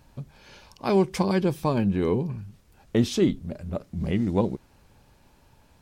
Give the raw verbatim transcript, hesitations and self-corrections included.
I will try to find you a seat. Maybe won't.